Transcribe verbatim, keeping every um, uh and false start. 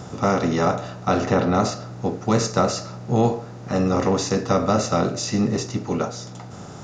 varia, alternas, opuestas o en roseta basal sin estípulas.